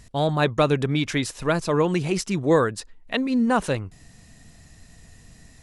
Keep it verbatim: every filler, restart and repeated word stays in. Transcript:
All my brother Dimitri's threats are only hasty words and mean nothing.